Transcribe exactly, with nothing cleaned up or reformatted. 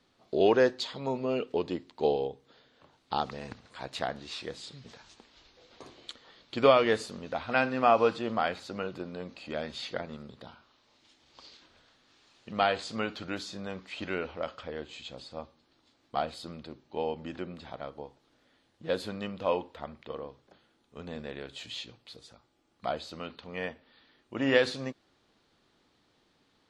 오래 참음을 옷 입고. 아멘. 같이 앉으시겠습니다. 기도하겠습니다. 하나님 아버지, 말씀을 듣는 귀한 시간입니다. 이 말씀을 들을 수 있는 귀를 허락하여 주셔서 말씀 듣고 믿음 자라고 예수님 더욱 닮도록 은혜 내려 주시옵소서. 말씀을 통해 우리 예수님